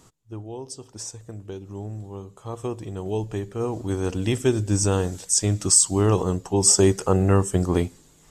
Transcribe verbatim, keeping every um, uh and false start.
The walls of the second bedroom were covered in a wallpaper with a livid design that seemed to swirl and pulsate unnervingly.